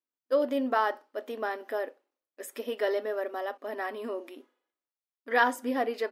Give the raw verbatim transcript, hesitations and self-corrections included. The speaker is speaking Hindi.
दो दिन बाद पति मानकर उसके ही गले में वरमाला पहनानी होगी। रास बिहारी जब